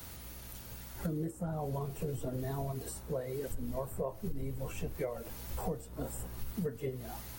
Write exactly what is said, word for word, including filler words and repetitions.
Her missile launchers are now on display at the Norfolk Naval Shipyard, Portsmouth, Virginia.